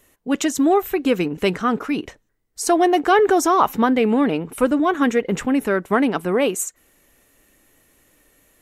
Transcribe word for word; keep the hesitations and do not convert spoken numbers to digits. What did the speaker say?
which is more forgiving than concrete. So when the gun goes off Monday morning for the one hundred twenty-third running of the race,